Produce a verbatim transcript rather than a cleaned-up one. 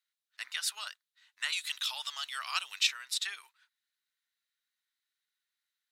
And guess what? Now you can call them on your auto insurance too.